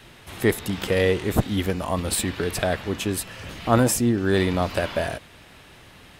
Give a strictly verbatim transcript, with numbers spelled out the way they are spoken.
fifty K, if even, on the super attack, which is honestly really not that bad.